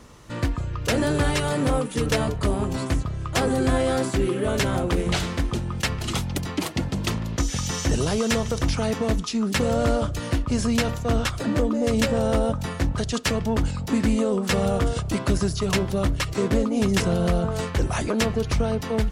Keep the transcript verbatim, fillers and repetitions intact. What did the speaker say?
When the Lion of Judah comes, all the lions will run away. The Lion of the tribe of Judah is the Alpha and Omega. That your trouble will be over, because it's Jehovah Ebenezer, the Lion of the tribe of